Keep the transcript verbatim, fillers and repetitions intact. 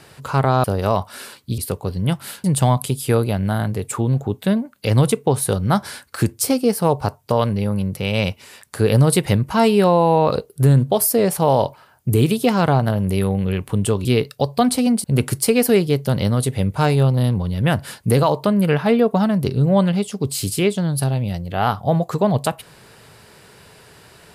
카라서요 이 있었거든요. 정확히 기억이 안 나는데 존 고든 에너지 버스였나? 그 책에서 봤던 내용인데 그 에너지 뱀파이어는 버스에서 내리게 하라는 내용을 본 적이 어떤 책인지 근데 그 책에서 얘기했던 에너지 뱀파이어는 뭐냐면 내가 어떤 일을 하려고 하는데 응원을 해주고 지지해주는 사람이 아니라 어 뭐 그건 어차피